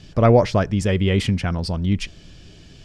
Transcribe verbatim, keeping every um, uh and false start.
But I watch like these aviation channels on YouTube.